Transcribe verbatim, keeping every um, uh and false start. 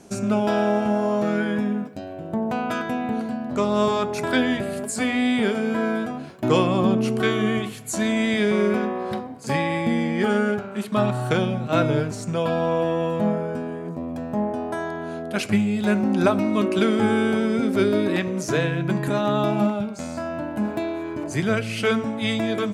neu. Gott spricht, siehe, Gott spricht, siehe, siehe, ich mache alles neu. Da spielen Lamm und Löwe im selben Gras. Sie löschen ihren